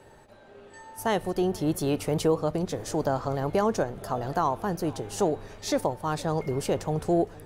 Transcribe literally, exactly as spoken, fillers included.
塞夫丁提及，全球和平指数的衡量标准考量到犯罪指数是否发生流血冲突。